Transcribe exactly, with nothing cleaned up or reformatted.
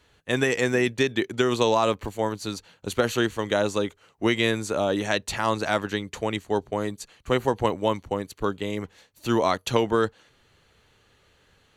And they and they did. Do, there was a lot of performances, especially from guys like Wiggins. Uh, you had Towns averaging twenty-four points, twenty-four point one points per game through October.